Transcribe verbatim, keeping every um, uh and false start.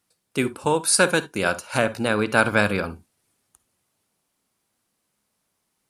Dyw pob sefydliad heb newid arferion.